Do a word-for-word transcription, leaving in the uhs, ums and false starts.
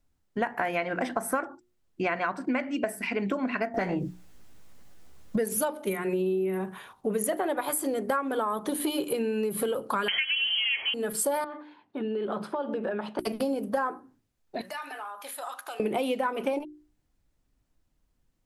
لا يعني ما بقاش قصرت، يعني عطيت مادي بس حرمتهم من حاجات تانية. بالظبط يعني. وبالذات انا بحس ان الدعم العاطفي ان في ال- على نفسها، ان الاطفال بيبقى محتاجين الدعم الدعم العاطفي اكتر من اي دعم تاني.